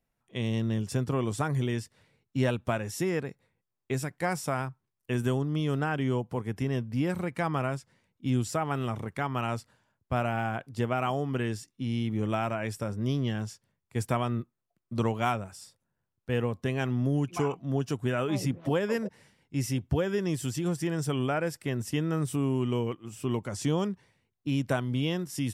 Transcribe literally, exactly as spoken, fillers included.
en el centro de Los Ángeles y al parecer esa casa es de un millonario porque tiene diez recámaras y usaban las recámaras para llevar a hombres y violar a estas niñas que estaban drogadas. Pero tengan mucho, mucho cuidado. Y si pueden, y si pueden y sus hijos tienen celulares, que enciendan su, lo, su locación. Y también si